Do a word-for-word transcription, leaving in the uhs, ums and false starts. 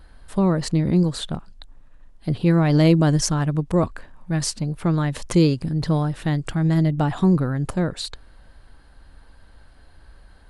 forest near Ingolstadt, and here I lay by the side of a brook, resting from my fatigue until I felt tormented by hunger and thirst.